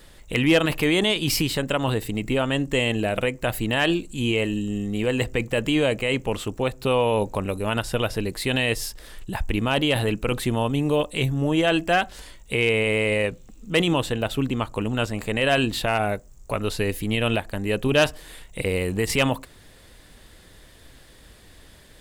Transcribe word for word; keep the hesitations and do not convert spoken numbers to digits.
el viernes que viene. Y sí, ya entramos definitivamente en la recta final y el nivel de expectativa que hay, por supuesto, con lo que van a ser las elecciones, las primarias del próximo domingo, es muy alta. Eh, venimos en las últimas columnas en general, ya cuando se definieron las candidaturas, eh, decíamos que